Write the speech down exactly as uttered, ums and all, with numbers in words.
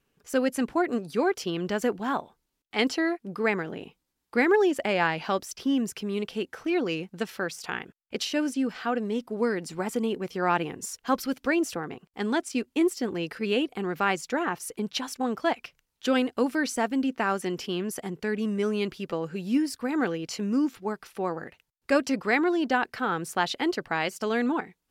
So it's important your team does it well. Enter Grammarly. Grammarly's A I helps teams communicate clearly the first time. It shows you how to make words resonate with your audience, helps with brainstorming, and lets you instantly create and revise drafts in just one click. Join over seventy thousand teams and thirty million people who use Grammarly to move work forward. Go to grammarly dot com slash enterprise to learn more.